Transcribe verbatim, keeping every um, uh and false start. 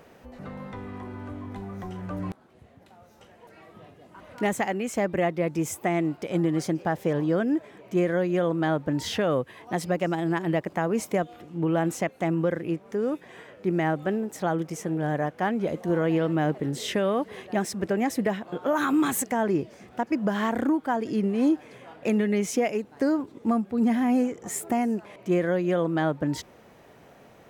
Nah, saat ini saya berada di stand Indonesian Pavilion di Royal Melbourne Show. Nah, sebagaimana Anda ketahui, setiap bulan September itu di Melbourne selalu diselenggarakan yaitu Royal Melbourne Show yang sebetulnya sudah lama sekali. Tapi baru kali ini Indonesia itu mempunyai stand di Royal Melbourne Show.